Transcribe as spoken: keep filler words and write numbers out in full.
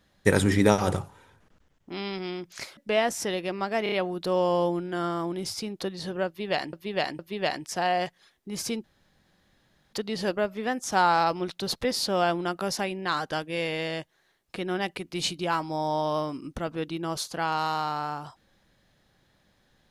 si era suicidata. Mhm. Deve essere che magari ha avuto un, un istinto di sopravviven- viven- sopravvivenza. E l'istinto di sopravvivenza molto spesso è una cosa innata che, che non è che decidiamo proprio di nostra